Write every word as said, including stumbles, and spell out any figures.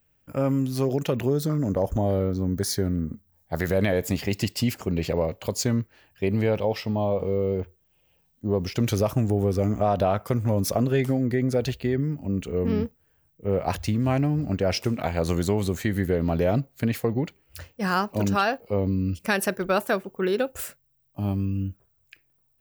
ähm, so runterdröseln und auch mal so ein bisschen, ja, wir werden ja jetzt nicht richtig tiefgründig, aber trotzdem reden wir halt auch schon mal äh, über bestimmte Sachen, wo wir sagen, ah, da könnten wir uns Anregungen gegenseitig geben und ähm, mhm. äh, ach, Teammeinung und ja, stimmt, ach ja, sowieso so viel, wie wir immer lernen, finde ich voll gut. Ja, total. Und, ähm, ich kann jetzt Happy Birthday auf Ukulele. Ähm,